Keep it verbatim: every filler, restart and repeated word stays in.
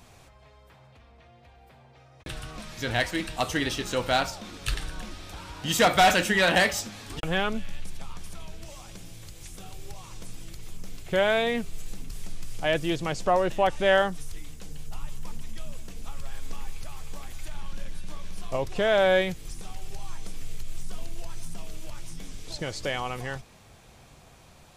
He's gonna hex me. I'll trigger this shit so fast. You see how fast I trigger that hex? On him. Okay. I had to use my spell reflect there. Okay. Just gonna stay on him here.